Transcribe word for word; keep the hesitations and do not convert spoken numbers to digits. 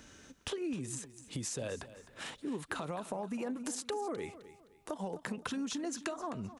Please, he said, you have cut off all the end of the story. The whole conclusion is gone.